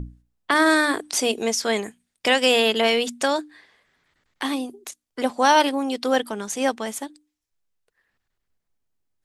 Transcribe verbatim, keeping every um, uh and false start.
Ah, sí, me suena. Creo que lo he visto. Ay, ¿lo jugaba algún youtuber conocido, puede ser?